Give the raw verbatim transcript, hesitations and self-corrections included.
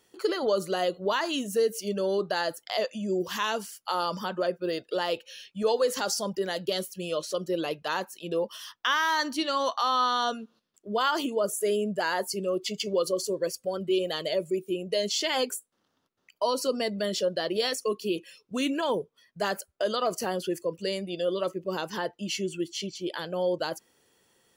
was like, why is it, you know, that you have, um, how do I put it? Like, you always have something against me or something like that, you know? And, you know, um, while he was saying that, you know, Chichi was also responding and everything, then Shex also made mention that, yes, okay, we know that a lot of times we've complained, you know, a lot of people have had issues with Chichi and all that.